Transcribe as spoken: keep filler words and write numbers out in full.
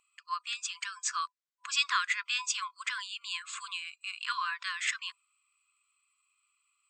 国边境政策不仅导致边境无证移民妇女与幼儿的生命